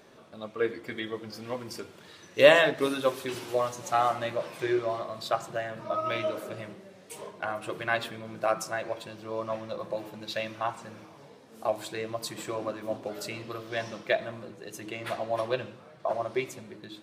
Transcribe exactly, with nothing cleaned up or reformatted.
and I believe it could be Robinson Robinson. Yeah, brothers obviously wanted to town and they got through on, on Saturday and I've made up for him. Um, so it'd be nice for me mum and dad tonight watching the draw, knowing that we're both in the same hat. And obviously I'm not too sure whether we want both teams, but if we end up getting him, it's a game that I want to win him. I want to beat him because